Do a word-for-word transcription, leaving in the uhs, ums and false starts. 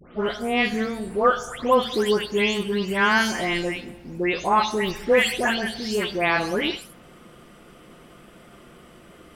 for Andrew worked closely with James and John and the, the offering fish on the Sea of Galilee.